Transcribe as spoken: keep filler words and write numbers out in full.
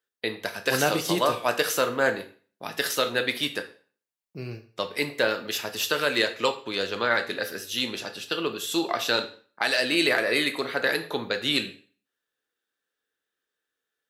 انت هتخسر صلاح وهتخسر ماني وهتخسر نبي كيتا. مم. طب انت مش هتشتغل يا كلوب ويا جماعة الاف اس جي، مش هتشتغلوا بالسوق عشان على قليل على قليل يكون حدا عندكم بديل.